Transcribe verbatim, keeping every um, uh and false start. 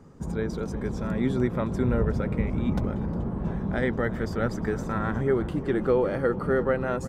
Today, so that's a good sign. Usually if I'm too nervous, I can't eat, but I ate breakfast, so that's a good sign. I'm here with Kiki to go at her crib right now.